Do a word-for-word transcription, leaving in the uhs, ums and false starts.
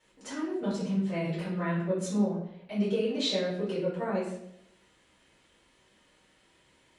The time of Nottingham Fair had come round once more, and again the sheriff would give a prize.